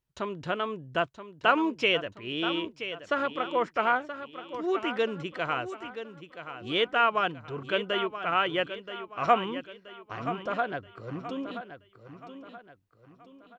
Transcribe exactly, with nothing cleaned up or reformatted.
धनं दत्तं चेदपि सः प्रकोष्ठः पूतिगन्धिकः अस्ति। एतावान् दुर्गन्धयुक्तः यत् अहम् अन्तः न गन्तुम्